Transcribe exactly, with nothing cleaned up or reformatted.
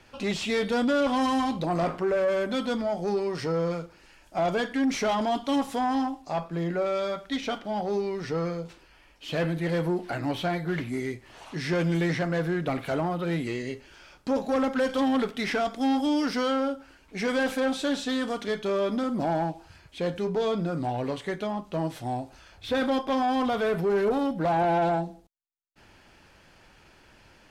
Tissier demeurant dans la plaine de Montrouge, avec une charmante enfant, appelée le petit chaperon rouge. C'est, me direz-vous, un nom singulier, je ne l'ai jamais vu dans le calendrier. Pourquoi l'appelait-on le petit chaperon rouge? Je vais faire cesser votre étonnement. C'est tout bonnement lorsqu'étant enfant, ses beaux-parents l'avaient voué au blanc.